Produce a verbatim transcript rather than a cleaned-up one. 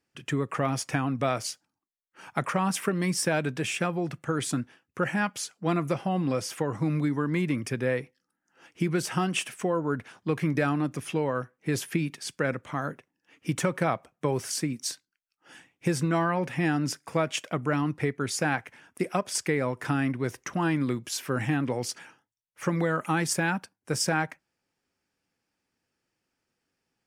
to a crosstown bus. Across from me sat a disheveled person, perhaps one of the homeless for whom we were meeting today. He was hunched forward, looking down at the floor, his feet spread apart. He took up both seats. His gnarled hands clutched a brown paper sack, the upscale kind with twine loops for handles. From where I sat, the sack